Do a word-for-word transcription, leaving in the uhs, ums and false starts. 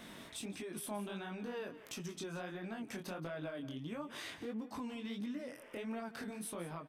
Çünkü son dönemde çocuk cezaevlerinden kötü haberler geliyor ve bu konuyla ilgili Emrah Kırımsoy